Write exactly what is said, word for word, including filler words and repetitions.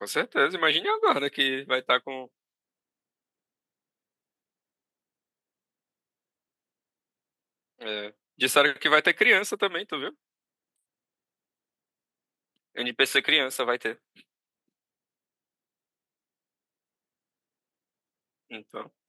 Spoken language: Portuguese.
Com certeza. Imagine agora que vai estar com. É, disseram que vai ter criança também, tu viu? N P C criança vai ter. Então.